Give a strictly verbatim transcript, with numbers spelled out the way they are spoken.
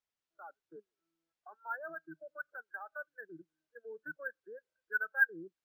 साधते थे। अब मायावती पोपट समझाता भी नहीं कि मोदी को इस देश की जनता ने